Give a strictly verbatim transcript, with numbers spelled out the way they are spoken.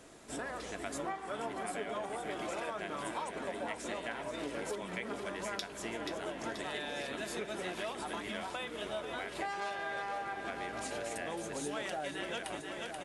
La façon dont les travailleurs ont été totalement inacceptable. Est-ce qu'on fait qu'on va laisser partir les enfants de quelqu'un? Là, c'est pas des gens, c'est pas des pains présentement.